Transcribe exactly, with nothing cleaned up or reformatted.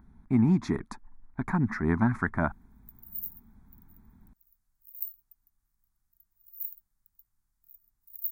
in Egypt, a country of Africa.